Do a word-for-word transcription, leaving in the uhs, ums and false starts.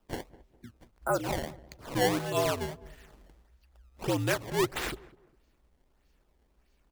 And so, um, so Netflix